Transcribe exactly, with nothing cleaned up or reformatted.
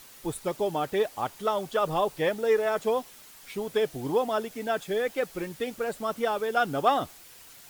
પુસ્તકો માટે આટલા ઊંચા ભાવ કેમ લઈ રહ્યા છો? શું તે પૂર્વ માલિકીના છે કે પ્રિન્ટિંગ પ્રેસમાંથી આવેલા નવા?